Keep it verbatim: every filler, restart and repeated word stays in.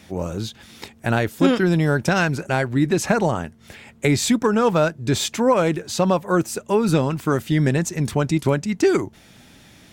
was. And I flipped mm. through the New York Times and I read this headline. A supernova destroyed some of Earth's ozone for a few minutes in twenty twenty-two.